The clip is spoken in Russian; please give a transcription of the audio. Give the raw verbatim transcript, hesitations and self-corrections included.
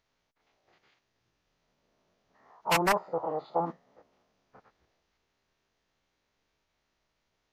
А у нас все хорошо.